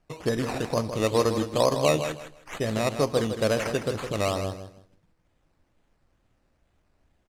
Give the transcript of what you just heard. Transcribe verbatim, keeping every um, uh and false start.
chiarisce quanto il lavoro di Torvald sia nato per interesse personale.